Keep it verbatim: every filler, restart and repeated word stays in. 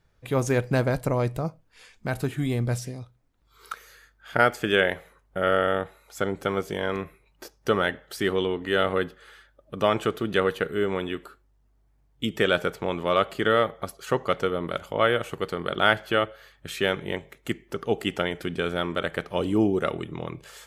ki azért nevet rajta, mert hogy hülyén beszél. Hát figyelj, uh, szerintem ez ilyen tömegpszichológia, hogy a Dancsó tudja, hogyha ő mondjuk ítéletet mond valakiről, azt sokkal több ember hallja, sokkal több ember látja, és ilyen, ilyen okítani tudja az embereket a jóra, úgymond.